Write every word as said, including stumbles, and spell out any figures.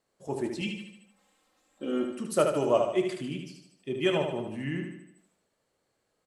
prophétique, euh, toute sa Torah écrite, et bien entendu,